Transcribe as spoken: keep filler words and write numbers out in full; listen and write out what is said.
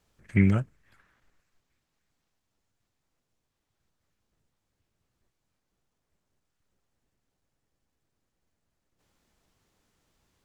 filmler.